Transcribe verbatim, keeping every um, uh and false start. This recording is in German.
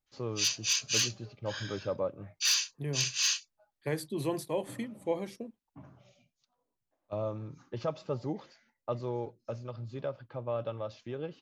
So, sich wirklich durch die Knochen durcharbeiten. Ja. Reist du sonst auch viel, vorher schon? Ähm, ich habe es versucht. Also, als ich noch in Südafrika war, dann war es schwierig.